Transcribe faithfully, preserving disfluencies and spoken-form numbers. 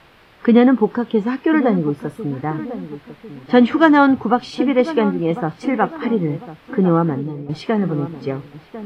그녀는 복학해서 학교를 다니고 있었습니다. 전 휴가 나온 구 박 십 일의 시간 중에서 칠 박 팔 일을 그녀와 만나며 시간을 보냈죠.